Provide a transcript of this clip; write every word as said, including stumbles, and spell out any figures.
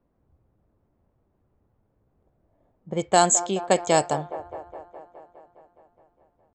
Британские котята.